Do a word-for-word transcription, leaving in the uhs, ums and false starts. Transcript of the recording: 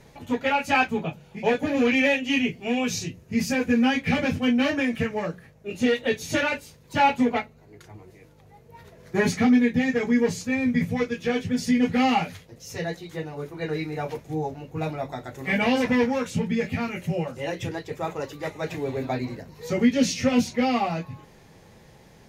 He said the night cometh when no man can work. There's coming a day that we will stand before the judgment seat of God. And all of our works will be accounted for. So we just trust God